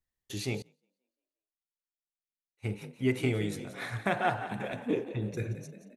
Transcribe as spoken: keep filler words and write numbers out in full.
即兴也挺有意思的，真的是。